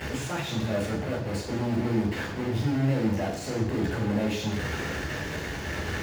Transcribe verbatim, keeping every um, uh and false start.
Fashioned her for a purpose, believe me, when he made that so good combination.